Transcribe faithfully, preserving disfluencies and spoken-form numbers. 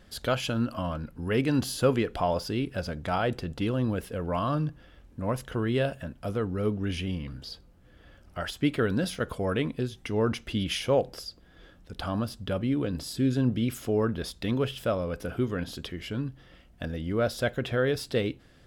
Discussion on Reagan's Soviet policy as a guide to dealing with Iran, North Korea, and other rogue regimes. Our speaker in this recording is George P. Shultz, the Thomas W. and Susan B. Ford Distinguished Fellow at the Hoover Institution and the U S Secretary of State